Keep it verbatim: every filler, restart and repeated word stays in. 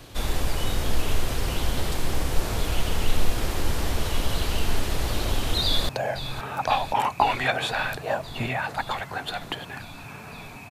There. Oh, on, on the other side. Yeah. Yeah, yeah. I caught a glimpse of him just now.